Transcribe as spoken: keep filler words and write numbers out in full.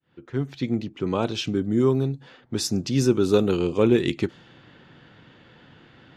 Unsere künftigen diplomatischen Bemühungen müssen diese besondere Rolle Ägyptens